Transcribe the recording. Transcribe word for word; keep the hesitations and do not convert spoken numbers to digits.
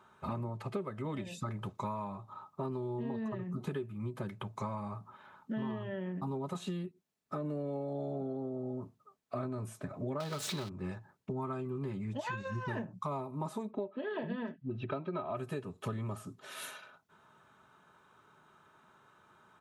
あの、例えば料理したりとか、あの、まあ、軽くテレビ見たりとか、まあ、あの、私、あのー、あれなんですね、お笑いが好きなんで、お笑いのね、YouTube 見たりとか、まあそういうこう、うんうん、時間っていうのはある程度取ります。